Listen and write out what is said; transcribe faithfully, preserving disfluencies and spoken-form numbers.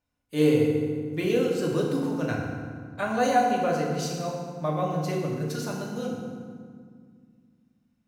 ए, बेयो जोबोद दुखु गोनां। आंलाय आंनि बाजेटनि सिङाव माबा मोनसे मोनगोनसो सानदोंमोन।